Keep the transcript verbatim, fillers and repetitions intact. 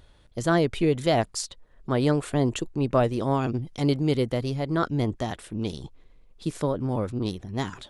As I appeared vexed, my young friend took me by the arm and admitted that he had not meant that for me. He thought more of me than that.